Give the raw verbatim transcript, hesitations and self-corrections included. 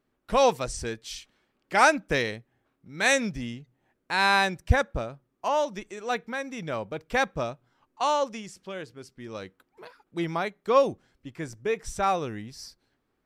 Kovacic, Kante, Mendy, and Kepa. All the like Mendy, no, but Kepa. All these players must be like, we might go because big salaries